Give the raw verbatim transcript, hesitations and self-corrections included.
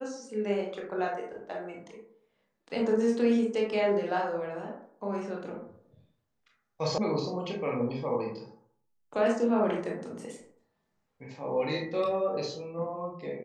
es el de chocolate totalmente. Entonces tú dijiste que era el de helado, ¿verdad? ¿O es otro? O sea, me gustó mucho, pero no es mi favorito. ¿Cuál es tu favorito entonces? Mi favorito es uno que